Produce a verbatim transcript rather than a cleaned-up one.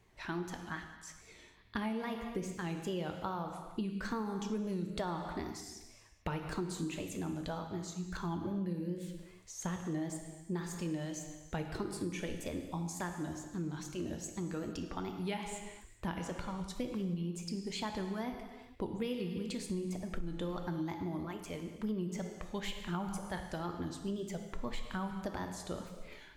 counteract. I like this idea of you can't remove darkness by concentrating on the darkness. You can't remove sadness, nastiness by concentrating on sadness and nastiness and going deep on it. Yes, that is a part of it. We need to do the shadow work, but really we just need to open the door and let more light in. We need to push out that darkness. We need to push out the bad stuff.